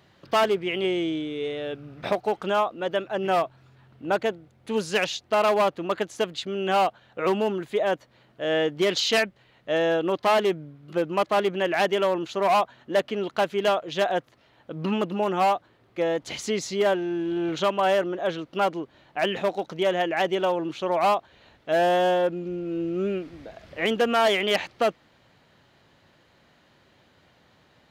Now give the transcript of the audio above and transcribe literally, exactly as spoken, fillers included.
طالب يعني بحقوقنا، مادام ان ما كتوزعش الثروات وما كتستافدش منها عموم الفئات ديال الشعب. نطالب بمطالبنا العادله والمشروعه، لكن القافله جاءت بمضمونها تحسيسيه للجماهير من اجل التناضل على الحقوق ديالها العادله والمشروعه. عندما يعني حطت